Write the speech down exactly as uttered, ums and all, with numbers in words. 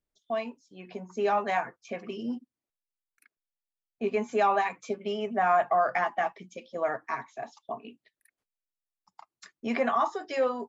points, you can see all the activity. You can see all the activity that are at that particular access point. You can also do